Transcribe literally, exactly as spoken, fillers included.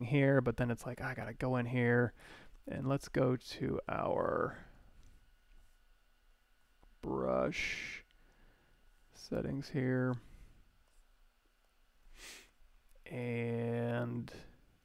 here, but then it's like, I gotta go in here and let's go to our brush settings here. And